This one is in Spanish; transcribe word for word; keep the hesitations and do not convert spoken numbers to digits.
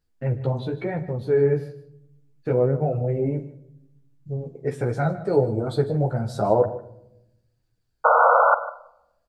Entonces, ¿qué? Entonces se vuelve como muy mm, estresante o yo no sé, como cansador.